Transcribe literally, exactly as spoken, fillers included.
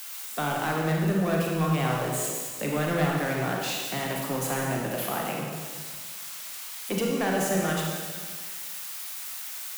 But I remember them working long hours, they weren't around very much, and of course I remember the fighting. It didn't matter so much